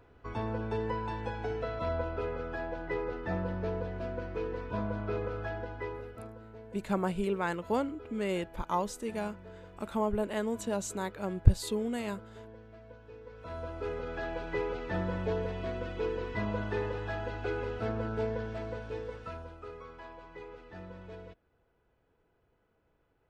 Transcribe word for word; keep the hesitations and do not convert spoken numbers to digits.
Vi kommer hele vejen rundt med et par afstikkere og kommer blandt andet til at snakke om personaer,